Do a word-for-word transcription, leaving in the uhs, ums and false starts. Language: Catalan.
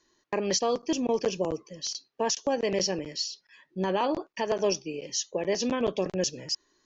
Carnestoltes moltes voltes, Pasqua de mes a mes, Nadal cada dos dies, Quaresma no tornes més.